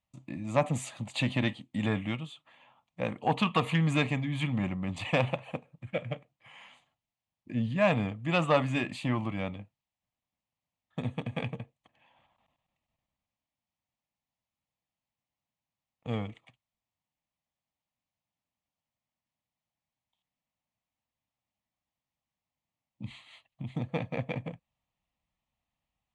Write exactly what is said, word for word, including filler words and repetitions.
Eee, zaten sıkıntı çekerek ilerliyoruz. Yani, oturup da film izlerken de üzülmeyelim bence. Yani, biraz daha bize şey olur yani. Evet.